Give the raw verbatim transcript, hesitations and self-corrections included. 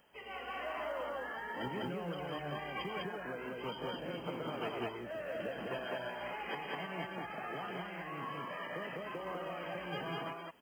And you know that we have two athletes with their capabilities that uh, any one man could score like